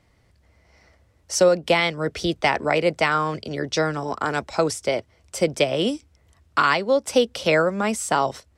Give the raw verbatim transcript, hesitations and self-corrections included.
So again, repeat that. Write it down in your journal on a Post-it. Today, I will take care of myself